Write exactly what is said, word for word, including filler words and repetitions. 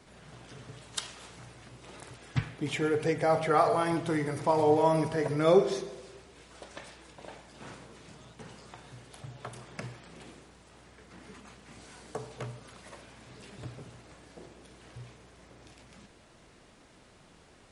Be sure to take out your outline so you can follow along and take notes.